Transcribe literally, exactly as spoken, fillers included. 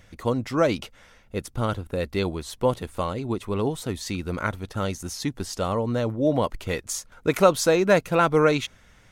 on Drake. It's part of their deal with Spotify, which will also see them advertise the superstar on their warm-up kits. The club say their collaboration